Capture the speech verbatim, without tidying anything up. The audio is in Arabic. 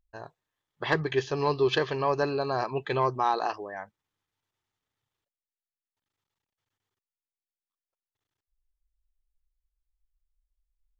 بحب كريستيانو رونالدو وشايف ان هو ده اللي انا ممكن اقعد معاه على القهوه يعني.